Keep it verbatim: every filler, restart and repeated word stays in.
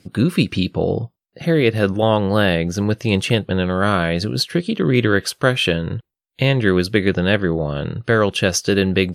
goofy people. Harriet had long legs, and with the enchantment in her eyes, it was tricky to read her expression. Andrew was bigger than everyone, barrel-chested and big